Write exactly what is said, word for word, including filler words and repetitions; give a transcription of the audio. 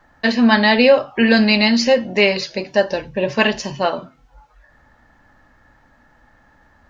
El semanario londinense The Spectator, pero fue rechazado.